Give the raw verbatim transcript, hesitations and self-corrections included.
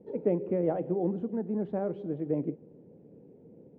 Ik denk, uh, ja, ik doe onderzoek naar dinosaurussen, dus ik denk, ik